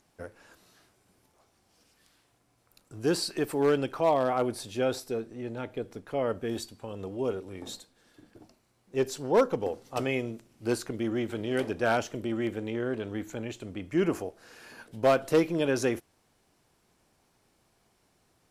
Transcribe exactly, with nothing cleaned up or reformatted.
Okay. This, if it were in the car, I would suggest that you not get the car based upon the wood at least. It's workable. I mean, this can be re-veneered, the dash can be re-veneered and refinished and be beautiful. But taking it as a